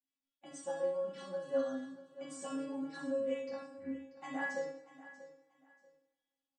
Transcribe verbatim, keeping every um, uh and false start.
And somebody will become a villain, and somebody will become a victim. And that's it. And that's it. And that's it.